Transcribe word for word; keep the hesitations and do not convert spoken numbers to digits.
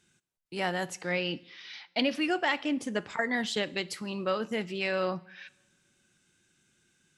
Yeah, that's great. And if we go back into the partnership between both of you,